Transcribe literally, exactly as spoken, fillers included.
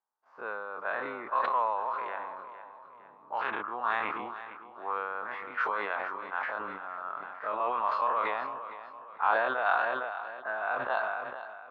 بس بقى لي فترة واخ يعني واخد دبلومة يعني فيه وماشي فيه شوية حلوين عشان أول ما أتخرج يعني على الأقل على الأقل أبدأ